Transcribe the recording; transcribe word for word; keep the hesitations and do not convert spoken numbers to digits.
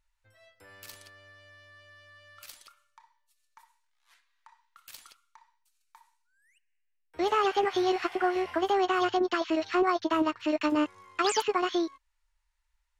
上田綺世の シーエル 初ゴール。これで上田綺世に対する批判は一段落するかな。綾瀬素晴らしい。